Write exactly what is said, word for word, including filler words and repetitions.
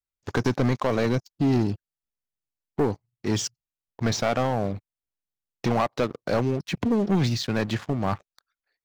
Porque eu tenho também colegas que, pô, eles começaram. Tem um hábito, é um tipo um vício, né, de fumar.